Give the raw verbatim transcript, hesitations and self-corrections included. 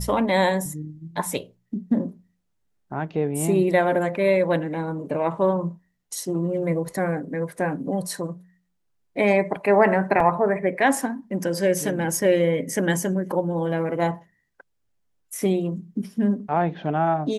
zonas, así. Ah, qué bien. Sí, la verdad que, bueno, nada, mi trabajo sí me gusta, me gusta mucho. Eh, porque, bueno, trabajo desde casa, entonces se me Sí. hace, se me hace muy cómodo, la verdad. Sí. Ay, suena, Y